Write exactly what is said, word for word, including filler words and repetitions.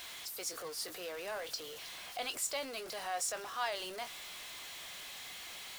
physical superiority, and extending to her some highly ne-